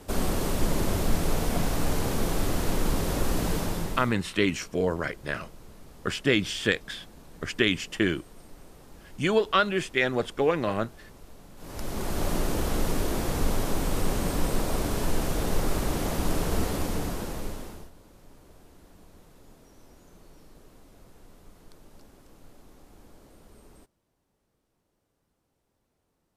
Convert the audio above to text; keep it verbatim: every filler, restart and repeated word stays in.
I'm in stage four right now, or stage six, or stage two. You will understand what's going on.